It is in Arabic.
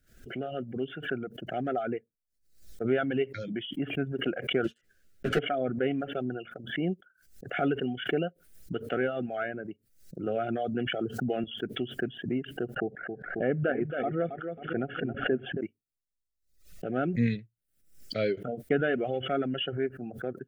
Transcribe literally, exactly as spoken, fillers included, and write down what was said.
يشوف لها البروسيس اللي بتتعمل عليه. فبيعمل ايه؟ بيقيس نسبه الاكيورسي تسعة وأربعين مثلا من الخمسين اتحلت المشكله بالطريقه المعينه دي، اللي هو هنقعد نمشي على ستيب واحد ستيب اتنين ستيب تلاتة ستيب أربعة، هيبدا يتحرك في نفس الستيبس دي. تمام. ايوه كده يبقى هو فعلا ماشي فيه في المسار